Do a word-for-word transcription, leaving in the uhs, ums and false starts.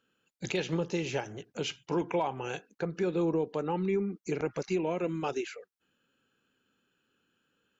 Aquest mateix any es proclama campió d'Europa en Òmnium i repetí l'or en Madison.